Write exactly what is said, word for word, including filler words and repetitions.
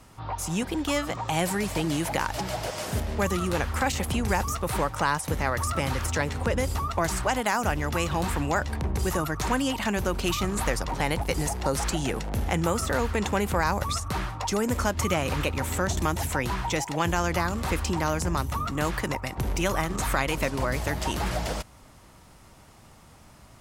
So you can give everything you've got. Whether you want to crush a few reps before class with our expanded strength equipment or sweat it out on your way home from work. With over twenty-eight hundred locations, there's a Planet Fitness close to you. And most are open twenty-four hours. Join the club today and get your first month free. Just one dollar down, fifteen dollars a month. No commitment. Deal ends Friday, February thirteenth.